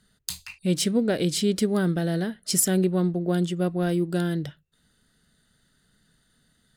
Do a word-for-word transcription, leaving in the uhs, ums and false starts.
Ekibuga ekiyitibwa Mbarara kisangibwa mu bugwanjuba bwa Uganda.